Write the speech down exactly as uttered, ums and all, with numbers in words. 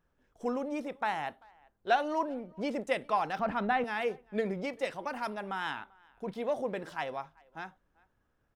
คุณรุ่นยี่สิบแปดแล้วรุ่นยี่สิบเจ็ดก่อนนะเขาทำได้ไงหนึ่งถึงยี่สิบเจ็ดเขาก็ทำกันมาคุณคิดว่าคุณเป็นใครวะฮะ